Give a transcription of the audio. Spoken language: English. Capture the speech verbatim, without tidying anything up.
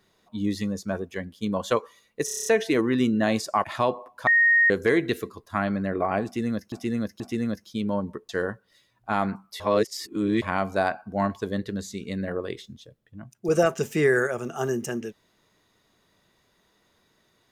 using this method during chemo. So it's actually a really nice op- help a very difficult time in their lives dealing with dealing with dealing with chemo and cancer, um, to have that warmth of intimacy in their relationship, you know, without the fear of an unintended.